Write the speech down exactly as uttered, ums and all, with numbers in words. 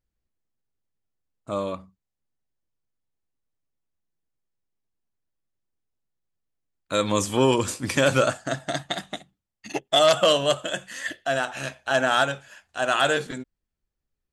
اه. آه، مظبوط كده. اه والله. انا انا عارف انا عارف